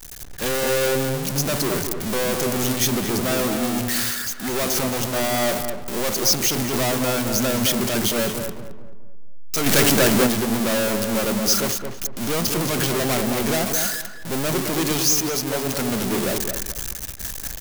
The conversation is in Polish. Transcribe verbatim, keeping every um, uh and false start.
Z natury, bo te drużyny się dobrze znają i, i łatwo można, łatwo są przewidywalne, znają siebie tak, że to i tak i tak będzie wyglądało w miarę blisko. Biorąc pod uwagę, że Lamar nie gra, bym nawet powiedział, że Steelers mogą ten mecz wygrać.